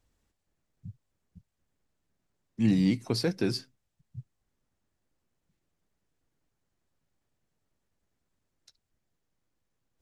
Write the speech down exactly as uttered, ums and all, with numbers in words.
Li, com certeza.